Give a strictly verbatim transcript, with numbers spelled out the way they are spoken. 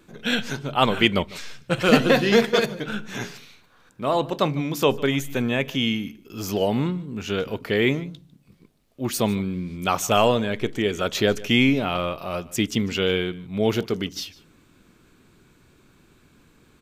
Áno, vidno. No ale potom musel prísť ten nejaký zlom, že OK, už som nasal nejaké tie začiatky a, a cítim, že môže to byť